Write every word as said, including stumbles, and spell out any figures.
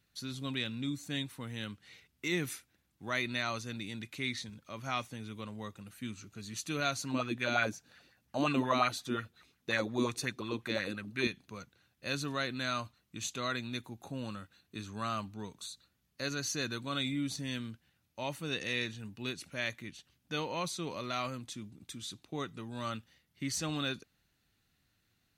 So this is going to be a new thing for him if right now is any indication of how things are going to work in the future. Because you still have some other guys on the roster that we'll take a look at in a bit. But as of right now, your starting nickel corner is Ron Brooks. As I said, they're going to use him off of the edge and blitz package. They'll also allow him to, to support the run. He's someone that